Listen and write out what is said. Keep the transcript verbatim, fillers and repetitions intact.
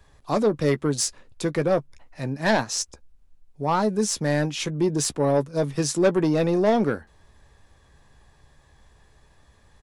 Other papers took it up and asked why this man should be despoiled of his liberty any longer.